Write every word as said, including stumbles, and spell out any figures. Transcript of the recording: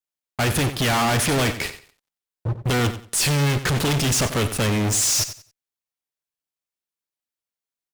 I think, yeah, I feel like they're two completely separate things.